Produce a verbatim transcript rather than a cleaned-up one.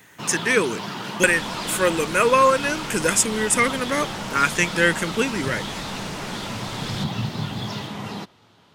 to deal with. But it, for LaMelo and them, because that's what we were talking about, I think they're completely right.